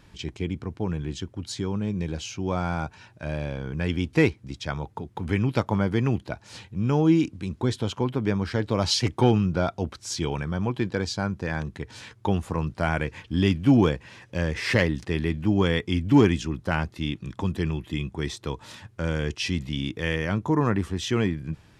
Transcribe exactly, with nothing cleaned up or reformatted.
che ripropone l'esecuzione nella sua eh, naivete, diciamo, co- venuta come è venuta. Noi in questo ascolto abbiamo scelto la seconda opzione, ma è molto interessante anche confrontare le due eh, scelte, le due, i due risultati contenuti in questo eh, C D. Eh, ancora una riflessione di